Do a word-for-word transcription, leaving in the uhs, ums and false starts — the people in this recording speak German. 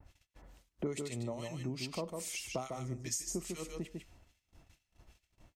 Durch den neuen Duschkopf sparen Sie bis zu vierzig